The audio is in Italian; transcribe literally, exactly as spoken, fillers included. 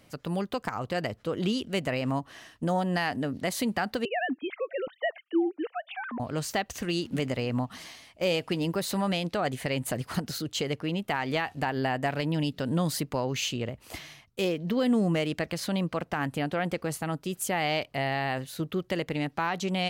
è stato molto cauto e ha detto lì vedremo, non, adesso intanto vi garantisco che lo step due lo facciamo, lo step tre vedremo. E quindi in questo momento, a differenza di quanto succede qui in Italia, dal, dal Regno Unito non si può uscire. E due numeri perché sono importanti, naturalmente questa notizia è eh, su tutte le prime pagine